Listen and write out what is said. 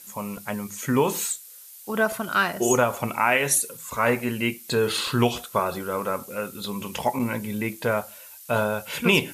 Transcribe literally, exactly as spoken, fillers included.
von einem Fluss oder von Eis oder von Eis freigelegte Schlucht quasi oder, oder äh, so, so ein trockengelegter äh, nee,